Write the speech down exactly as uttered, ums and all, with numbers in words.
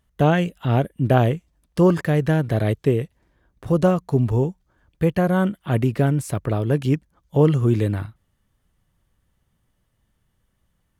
ᱴᱟᱭ ᱟᱨ ᱰᱟᱭ ᱛᱚᱞ ᱠᱟᱭᱫᱟ ᱫᱟᱨᱟᱭᱛᱮ ᱯᱷᱳᱫᱟ ᱠᱩᱢᱵᱷᱚ ᱯᱮᱴᱟᱨᱟᱱ ᱟᱹᱰᱤ ᱜᱟᱱ ᱥᱟᱯᱲᱟᱣ ᱞᱟᱹᱜᱤᱫ ᱚᱞ ᱦᱩᱭ ᱞᱮᱱᱟ ᱾